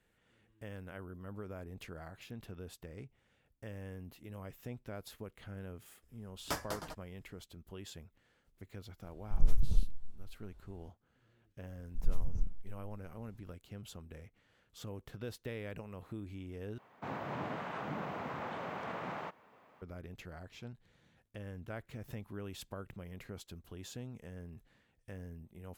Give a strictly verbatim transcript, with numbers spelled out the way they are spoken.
And I remember that interaction to this day. And, you know, I think that's what kind of, you know, sparked my interest in policing, because I thought, wow, that's that's really cool. And, um, you know, I want to I want to be like him someday. So to this day, I don't know who he is for that interaction. And that, I think, really sparked my interest in policing. And, and you know,